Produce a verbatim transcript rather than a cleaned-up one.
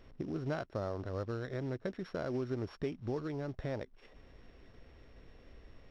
It was not found, however, and the countryside was in a state bordering on panic.